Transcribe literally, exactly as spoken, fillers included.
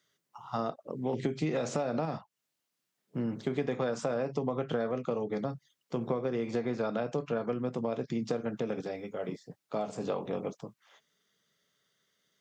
हाँ, वो क्योंकि ऐसा है ना हुँ, क्योंकि देखो ऐसा है तुम अगर ट्रैवल करोगे ना, तुमको अगर एक जगह जाना है तो ट्रैवल में तुम्हारे तीन चार घंटे लग जाएँगे गाड़ी से, कार से जाओगे अगर तो।